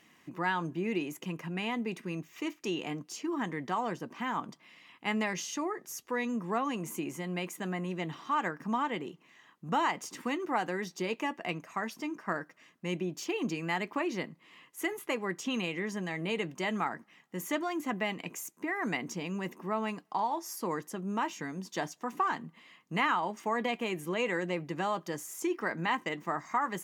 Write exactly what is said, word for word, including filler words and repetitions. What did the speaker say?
Brown beauties can command between fifty dollars and two hundred dollars a pound, and their short spring growing season makes them an even hotter commodity. But twin brothers Jacob and Karsten Kirk may be changing that equation. Since they were teenagers in their native Denmark, the siblings have been experimenting with growing all sorts of mushrooms just for fun. Now, four decades later, they've developed a secret method for harvesting